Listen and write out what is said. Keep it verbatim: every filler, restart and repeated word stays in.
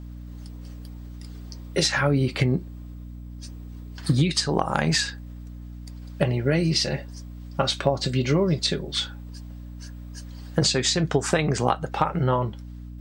is how you can utilise an eraser as part of your drawing tools. And so simple things like the pattern on